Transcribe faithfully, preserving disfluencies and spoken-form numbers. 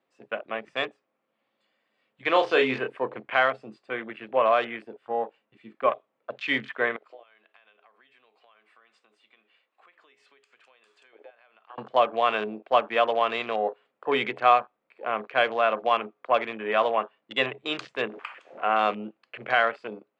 if that makes sense. You can also use it for comparisons too, which is what I use it for. If you've got a Tube Screamer clone and an original clone, for instance, you can quickly switch between the two without having to unplug one and plug the other one in, or pull your guitar um, cable out of one and plug it into the other one. You get an instant um, comparison